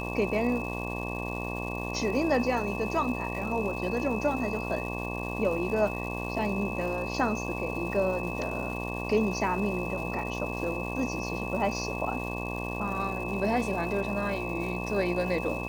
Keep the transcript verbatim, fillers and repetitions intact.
给别人指令的这样的一个状态，然后我觉得这种状态就很有一个像你的上司给一个你的给你下命令这种感受，所以我自己其实不太喜欢。啊，你不太喜欢就是相当于做一个那种